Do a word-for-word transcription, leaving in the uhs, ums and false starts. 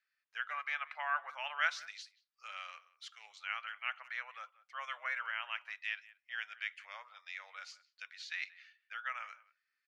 they're going to be on a par with all the rest of these uh, schools now. They're not going to be able to throw their weight around like they did here in the Big twelve and in the old S W C. They're going to